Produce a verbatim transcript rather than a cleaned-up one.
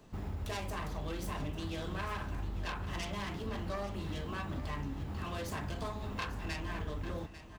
รายจ่ายของบริษัทมันมีเยอะมากกับพนักงานที่มันก็มีเยอะมากเหมือนกันทางบริษัทก็ต้องปรับพนักงานลดลง